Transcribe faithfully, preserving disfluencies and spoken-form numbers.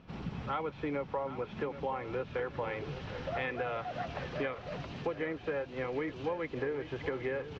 I would see no problem with still flying this airplane. And, uh, you know, what James said, you know, we what we can do is just go get